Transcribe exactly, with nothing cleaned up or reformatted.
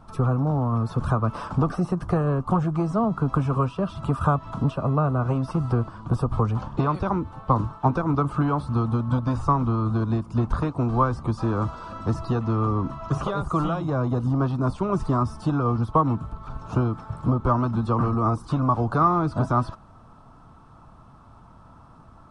naturellement ce travail. Donc c'est cette conjugaison que, que je recherche qui fera, Inch'Allah, la réussite de, de ce projet. Et en termes, pardon, en termes d'influence de, de, de dessin, de, de les, les traits qu'on voit, est-ce que c'est, est-ce qu'il y a de, est-ce, qu'il y a est-ce que là il y a, il y a de l'imagination, est-ce qu'il y a un style, je sais pas, me, je me permettre de dire le, le, un style marocain, est-ce que ouais. c'est un